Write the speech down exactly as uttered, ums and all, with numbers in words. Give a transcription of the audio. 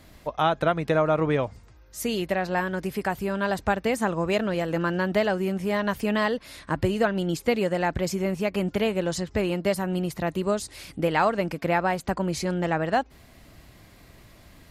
a trámite, Laura Rubio. Sí, tras la notificación a las partes, al Gobierno y al demandante, la Audiencia Nacional ha pedido al Ministerio de la Presidencia que entregue los expedientes administrativos de la orden que creaba esta Comisión de la Verdad.